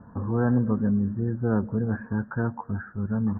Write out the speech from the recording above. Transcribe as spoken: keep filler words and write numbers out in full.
bahura n'imbogamizi z'abagore bashaka kubashoramo.